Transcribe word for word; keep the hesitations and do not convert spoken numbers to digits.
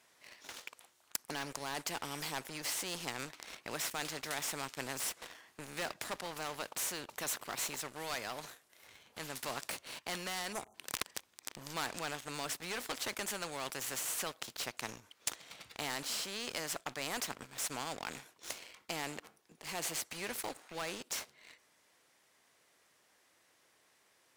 And I'm glad to um, have you see him. It was fun to dress him up in his ve- purple velvet suit, because, of course, he's a royal in the book. And then my, one of the most beautiful chickens in the world is this Silky chicken. And she is a bantam, a small one, and has this beautiful white